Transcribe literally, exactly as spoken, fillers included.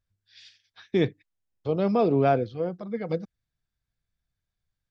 Eso no es madrugar, eso es prácticamente